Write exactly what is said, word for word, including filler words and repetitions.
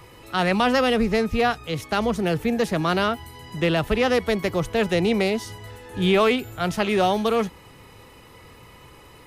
Además de beneficencia, estamos en el fin de semana de la Feria de Pentecostés de Nimes y hoy han salido a hombros